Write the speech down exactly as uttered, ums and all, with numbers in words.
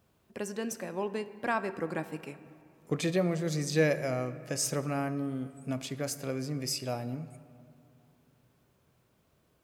Prezidentské volby právě pro grafiky. Určitě můžu říct, že ve srovnání například s televizním vysíláním